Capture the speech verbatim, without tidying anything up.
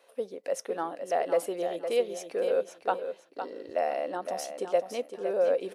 parce que la, la, la sévérité risque, enfin, l'intensité de l'apnée peut euh,